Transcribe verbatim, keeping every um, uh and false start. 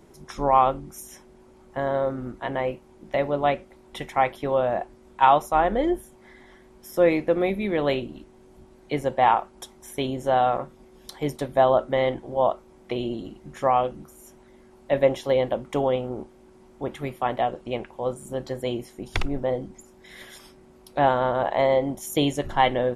drugs, um, and I they were like to try cure Alzheimer's. So the movie really is about Caesar, his development, what the drugs eventually end up doing, which we find out at the end causes a disease for humans. Uh, and Caesar kind of